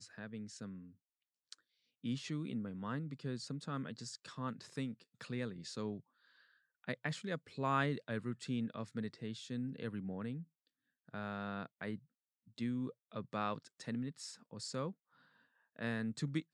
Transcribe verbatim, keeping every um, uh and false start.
having some issue in my mind because sometimes I just can't think clearly. So I actually apply a routine of meditation every morning. Uh, I do about ten minutes or so. And to be